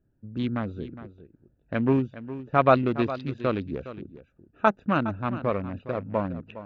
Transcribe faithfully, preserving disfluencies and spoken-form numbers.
بی‌مزه‌ای بود. امروز تولد سی سالگیش بود. حتما همکارانش در بانک